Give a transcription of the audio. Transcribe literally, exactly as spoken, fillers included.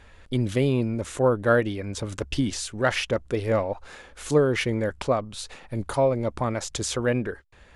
In vain the four guardians of the peace rushed up the hill, flourishing their clubs and calling upon us to surrender.